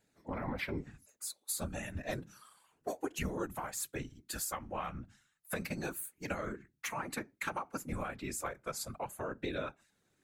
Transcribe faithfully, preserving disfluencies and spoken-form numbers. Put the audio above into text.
Well, I'm sure that's awesome, man. And what would your advice be to someone thinking of, you know, trying to come up with new ideas like this and offer a better